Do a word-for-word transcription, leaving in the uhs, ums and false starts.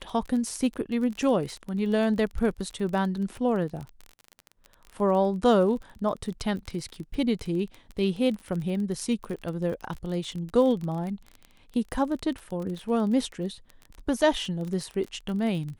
Hawkins secretly rejoiced when he learned their purpose to abandon Florida. For although, not to tempt his cupidity, they hid from him the secret of their Appalachian gold mine, he coveted for his royal mistress the possession of this rich domain.